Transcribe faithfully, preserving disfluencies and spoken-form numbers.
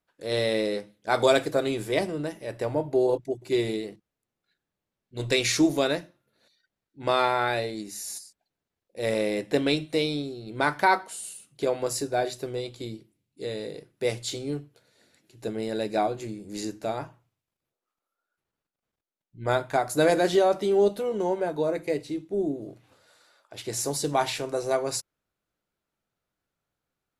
É, agora que tá no inverno, né? É até uma boa, porque não tem chuva, né? Mas é, também tem Macacos, que é uma cidade também que é pertinho, que também é legal de visitar. Macacos. Na verdade, ela tem outro nome agora que é tipo. Acho que é São Sebastião das Águas.